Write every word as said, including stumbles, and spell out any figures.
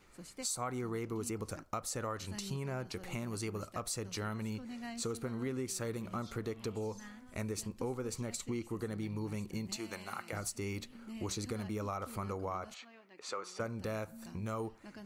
Saudi Arabia was able to upset Argentina, Japan was able to upset Germany, so it's been really exciting, unpredictable, and this over this next week we're going to be moving into the knockout stage, which is going to be a lot of fun to watch. So it's sudden death, no